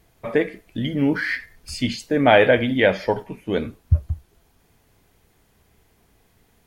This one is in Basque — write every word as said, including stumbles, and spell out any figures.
batek Linux sistema eragilea sortu zuen.